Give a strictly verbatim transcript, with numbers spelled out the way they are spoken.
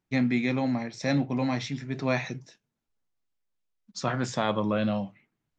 كان بيجي لهم عرسان وكلهم عايشين في بيت واحد. صاحب السعادة، الله ينور.